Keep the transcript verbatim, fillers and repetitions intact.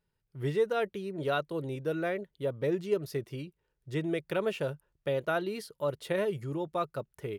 विजेता टीम या तो नीदरलैंड या बेल्जियम से थी, जिनमें क्रमशः पैंतालीस और छह यूरोपा कप थे।